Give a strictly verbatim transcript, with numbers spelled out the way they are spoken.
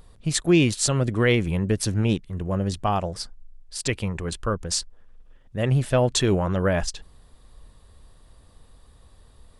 He squeezed some of the gravy and bits of meat into one of his bottles, sticking to his purpose. Then he fell to on the rest.